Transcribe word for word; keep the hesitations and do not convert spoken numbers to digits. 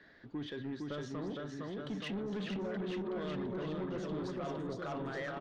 curso de administração, que tinha um vestibular vestibular. Então, uma das que eu estava focado na época